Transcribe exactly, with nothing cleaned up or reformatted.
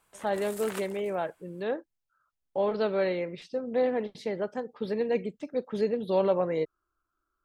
salyangoz yemeği var ünlü. Orada böyle yemiştim ve hani şey zaten kuzenimle gittik ve kuzenim zorla bana yedirtti.